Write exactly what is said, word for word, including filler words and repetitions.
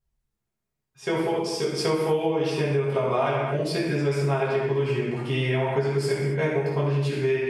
Se eu for, se eu, se eu for estender o trabalho, com certeza vai ser na área de ecologia, porque é uma coisa que eu sempre me pergunto quando a gente vê